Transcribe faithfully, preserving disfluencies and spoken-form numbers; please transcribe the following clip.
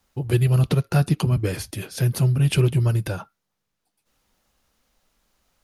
o venivano trattati come bestie, senza un briciolo di umanità.